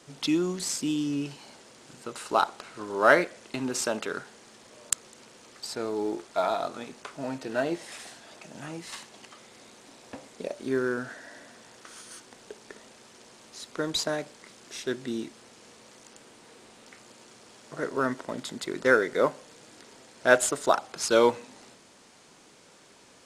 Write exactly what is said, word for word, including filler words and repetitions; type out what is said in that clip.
do see the flap right in the center. So uh, let me point a knife. Get a knife. Yeah, your sperm sac should be right where I'm pointing to. There we go. That's the flap. So